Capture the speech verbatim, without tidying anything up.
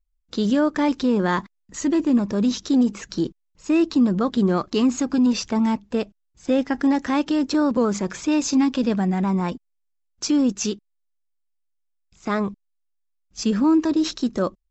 企業会計はすべての取引につき、正規の簿記の原則に従って正確な会計帳簿を作成しなければならない。注いち。さん. 資本取引と